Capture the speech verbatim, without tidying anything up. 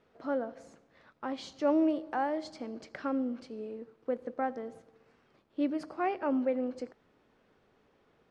Apollos, I strongly urged him to come to you with the brothers. He was quite unwilling to